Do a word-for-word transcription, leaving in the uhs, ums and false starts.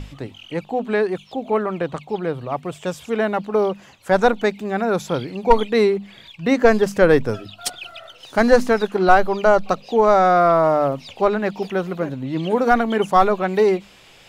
ఉంటాయి, ఎక్కువ ప్లేస్ ఎక్కువ కోళ్ళు ఉంటాయి తక్కువ ప్లేస్లో, అప్పుడు స్ట్రెస్ ఫీల్ అయినప్పుడు ఫెదర్ పెక్కింగ్ అనేది వస్తుంది. ఇంకొకటి డీకంజెస్టెడ్ అవుతుంది, కంజెస్టెడ్ లేకుండా తక్కువ కోళ్ళని ఎక్కువ ప్లేస్లో పెంచండి. ఈ మూడు కనుక మీరు ఫాలో కండి,